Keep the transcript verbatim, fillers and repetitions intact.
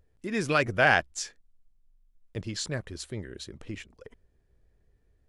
It is like that." And he snapped his fingers impatiently.